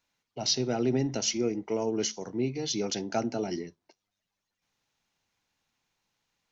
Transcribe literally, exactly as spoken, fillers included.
La seva alimentació inclou les formigues i els encanta la llet.